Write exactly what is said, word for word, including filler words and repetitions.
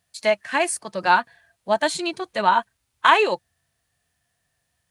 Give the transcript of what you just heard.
して返すことが私にとっては愛を